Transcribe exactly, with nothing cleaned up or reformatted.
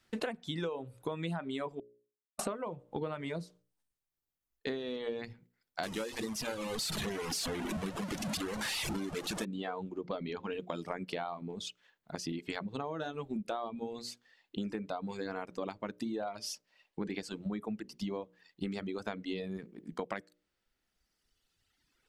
Estoy tranquilo con mis amigos. ¿Solo o con amigos? Eh, yo a diferencia de vos, eh, soy muy competitivo y de hecho tenía un grupo de amigos con el cual rankeábamos. Así, fijamos una hora, nos juntábamos, intentábamos de ganar todas las partidas. Como te dije, soy muy competitivo y mis amigos también, tipo,